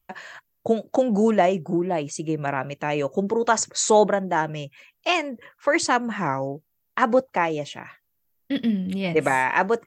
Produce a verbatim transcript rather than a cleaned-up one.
kung kung gulay, gulay, sige marami tayo. Kung prutas, sobrang dami. And for somehow, abot kaya siya. Mm, yes. 'Di ba? Abot